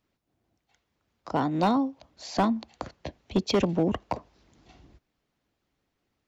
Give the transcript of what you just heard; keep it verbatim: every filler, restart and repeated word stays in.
канал санкт петербург